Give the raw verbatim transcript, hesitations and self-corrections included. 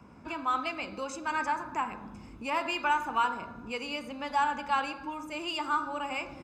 के मामले में दोषी माना जा सकता है? यह भी बड़ा सवाल है। यदि ये जिम्मेदार अधिकारी पूर्व से ही यहाँ हो रहे